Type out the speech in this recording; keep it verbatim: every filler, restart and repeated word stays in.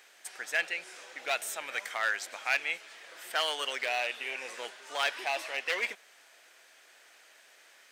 presenting. We've got some of the cars behind me. Fellow little guy doing his little live cast right there. We can